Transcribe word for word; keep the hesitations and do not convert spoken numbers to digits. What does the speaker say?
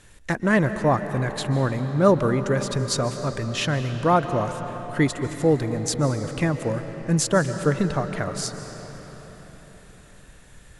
At nine o'clock the next morning, Melbury dressed himself up in shining broadcloth, creased with folding and smelling of camphor, and started for Hintock House.